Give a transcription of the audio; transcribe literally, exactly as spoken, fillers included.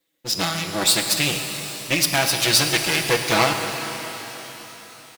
nine or sixteen. These passages indicate that God